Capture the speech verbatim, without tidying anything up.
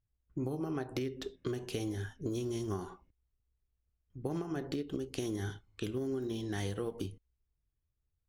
Boma madit me Kenya nyinge ng'o? Boma madit me Kenya kilwongo ni Nairobi.